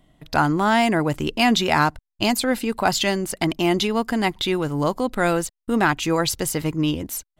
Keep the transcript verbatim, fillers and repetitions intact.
online or with the Angie app, answer a few questions, and Angie will connect you with local pros who match your specific needs.